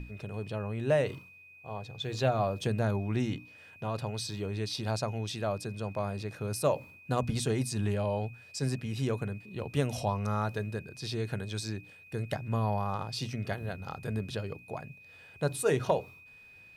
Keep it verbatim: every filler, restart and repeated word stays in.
你可能会比较容易累啊，想睡觉、倦怠无力，然后同时有一些其他上呼吸道的症状，包含一些咳嗽，然后鼻水一直流，甚至鼻涕有可能有变黄啊等等的，这些可能就是跟感冒啊、细菌感染啊等等比较有关。那最后